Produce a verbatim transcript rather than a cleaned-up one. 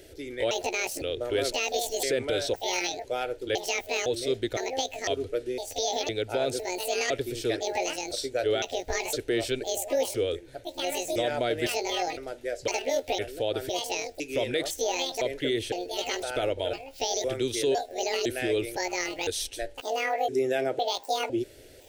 international centers of also become a advanced artificial intelligence. Your participation is crucial. Not my vision alone, but for the future. From next year, of creation is paramount. To do so, if you will first.